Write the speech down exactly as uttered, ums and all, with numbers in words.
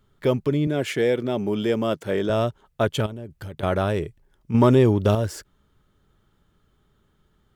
કંપનીના શેરના મૂલ્યમાં થયેલા અચાનક ઘટાડાએ મને ઉદાસ